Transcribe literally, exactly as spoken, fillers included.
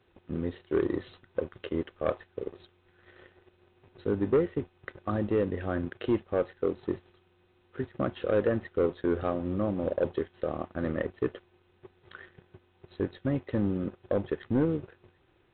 mysteries of keyed particles. So the basic idea behind keyed particles is pretty much identical to how normal objects are animated. So to make an object move,